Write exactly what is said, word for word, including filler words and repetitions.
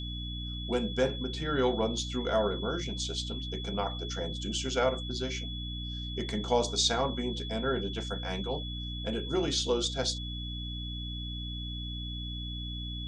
When bent material runs through our immersion systems, it can knock the transducers out of position, it can cause the sound beam to enter at a different angle, and it really slows testing.